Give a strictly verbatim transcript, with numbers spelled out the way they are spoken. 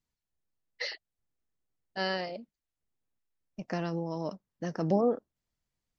はい。だからもう、なんか、ぼん、